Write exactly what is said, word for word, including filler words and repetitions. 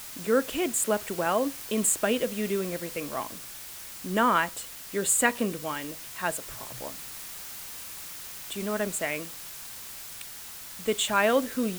your kid slept well in spite of you doing everything wrong. Not your second one has a problem. Do you know what I'm saying? The child who